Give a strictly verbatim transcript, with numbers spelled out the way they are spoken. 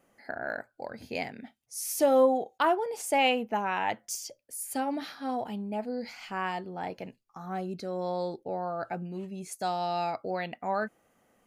her or him. So I want to say that somehow I never had like an idol or a movie star or an art